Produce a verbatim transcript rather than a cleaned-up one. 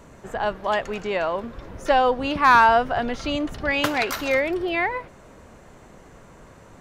of what we do. So we have a machine spring right here and here.